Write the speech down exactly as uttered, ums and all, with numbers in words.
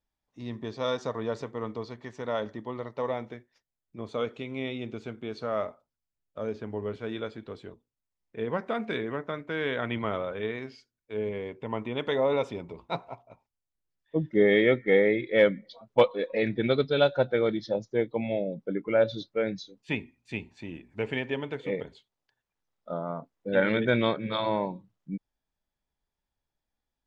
y empieza a desarrollarse, pero entonces, ¿qué será? El tipo del restaurante, no sabes quién es y entonces empieza a desenvolverse allí la situación. Es bastante, es bastante animada, es, eh, te mantiene pegado al asiento. Ok, ok. Eh, po- eh, entiendo que tú la categorizaste como película de suspenso. Sí, sí, sí, definitivamente es Eh, suspenso. ah, Y, realmente no, no,